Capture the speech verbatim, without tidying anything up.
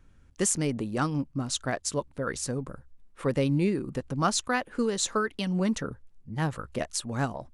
This made the young muskrats look very sober, for they knew that the muskrat who is hurt in winter never gets well.